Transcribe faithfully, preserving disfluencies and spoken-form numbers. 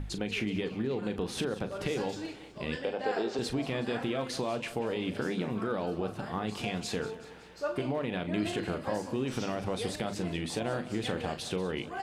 So make sure you get real maple syrup at the table. And a benefit is this weekend at the Elks Lodge for a very young girl with eye cancer. Good morning, I'm News Director Carl Cooley for the Northwest Wisconsin News Center. Here's our top story.